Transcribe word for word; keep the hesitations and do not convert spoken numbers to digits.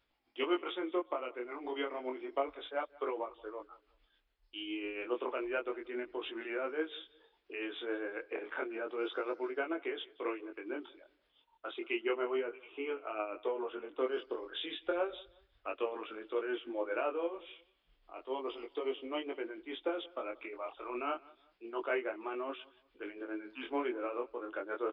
Yo me presento para tener un gobierno municipal que sea pro Barcelona. Y el otro candidato que tiene posibilidades es eh, el candidato de Esquerra Republicana, que es pro independencia. Así que yo me voy a dirigir a todos los electores progresistas, a todos los electores moderados, a todos los electores no independentistas, para que Barcelona no caiga en manos del independentismo liderado por el candidato de